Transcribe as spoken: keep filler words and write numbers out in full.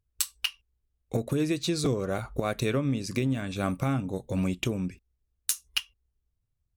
Okwezi ekizoora kwateera omu maizi g'enyanja mpango omu itumbi.